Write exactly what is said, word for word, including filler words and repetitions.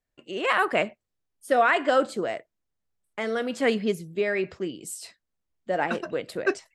yeah, okay. So I go to it, and let me tell you, he's very pleased that I went to it.